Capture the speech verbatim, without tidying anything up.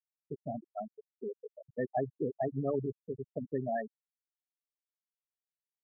It's not I, I, I know this is something I